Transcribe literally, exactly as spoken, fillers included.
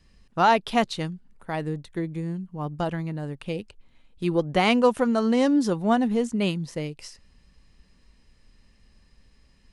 "If I catch him," cried the dragoon, while buttering another cake, "he will dangle from the limbs of one of his namesakes."